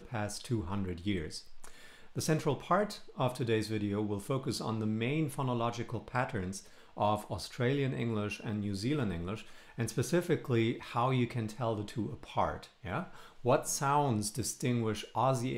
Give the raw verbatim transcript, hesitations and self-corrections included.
past two hundred years. The central part of today's video will focus on the main phonological patterns of Australian English and New Zealand English, and specifically how you can tell the two apart. Yeah? What sounds distinguish Aussie